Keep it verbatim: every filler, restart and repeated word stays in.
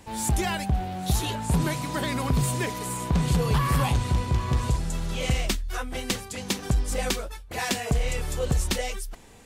Scotty, cheers, make it rain on these niggas. Joey crack. Yeah, I'm in this bitch with terror. Got a head full of stacks.